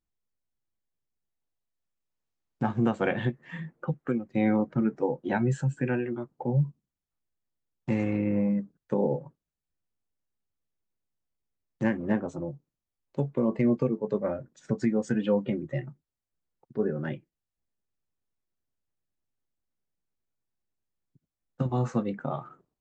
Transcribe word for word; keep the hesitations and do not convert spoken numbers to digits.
なんだそれ。トップの点を取ると辞めさせられる学校。えーっと、何なんかその、トップの点を取ることが卒業する条件みたいなことではない。言葉遊びか。